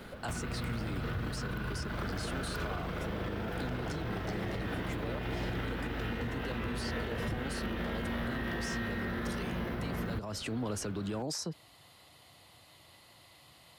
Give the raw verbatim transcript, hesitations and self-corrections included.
à s'excuser. Nous savons que cette position sera probablement inaudible pour les procureurs et que l'unité d'Airbus et la France me paraît impossible à démontrer. Déflagration dans la salle d'audience.